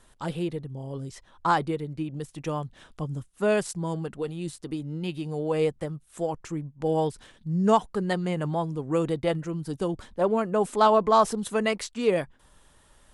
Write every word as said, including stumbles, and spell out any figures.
I hated him always. I did indeed, Mister John. From the first moment when he used to be nigging away at them fortry balls, knocking them in among the rhododendrons as though there weren't no flower blossoms for next year.